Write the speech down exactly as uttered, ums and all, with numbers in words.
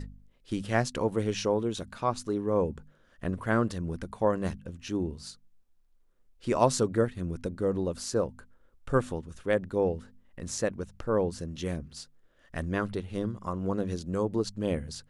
asked, he cast over his shoulders a costly robe and crowned him with a coronet of jewels. He also girt him with a girdle of silk, purfled with red gold and set with pearls and gems, and mounted him on one of his noblest mares,